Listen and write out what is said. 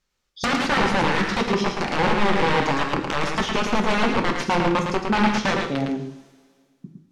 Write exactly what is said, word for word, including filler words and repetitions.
Hierfür ist eine nachträgliche Veränderung eurer Daten ausgeschlossen sein oder zwar belastet manipuliert werden.